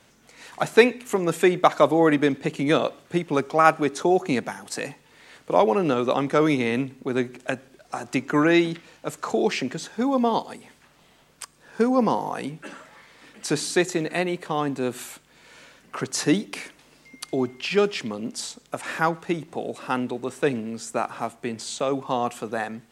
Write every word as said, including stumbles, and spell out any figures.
I think from the feedback I've already been picking up, people are glad we're talking about it, but I want to know that I'm going in with a, a, a degree of caution, because who am I? Who am I to sit in any kind of critique or judgment of how people handle the things that have been so hard for them